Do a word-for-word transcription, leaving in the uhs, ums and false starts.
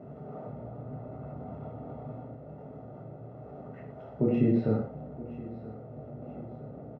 учиться